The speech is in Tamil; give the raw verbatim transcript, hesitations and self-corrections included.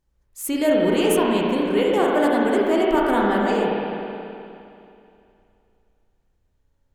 சிலர் ஒரே சமயத்தில் ரெண்டு அலுவலகங்களில் வேலை பார்க்கறாங்களாமே.